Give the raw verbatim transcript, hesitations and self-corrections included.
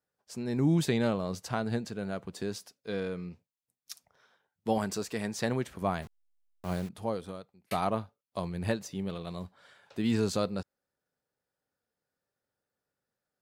sådan en uge senere, eller noget, så tager han hen til den her protest, øhm, hvor han så skal have en sandwich på vejen. Og han tror jo så, at den starter om en halv time eller noget. Det viser sig så, at den er